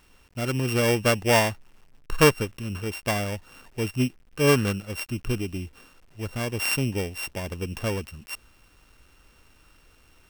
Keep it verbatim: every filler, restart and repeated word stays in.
Mademoiselle Vaubois, perfect in her style, was the ermine of stupidity, without a single spot of intelligence.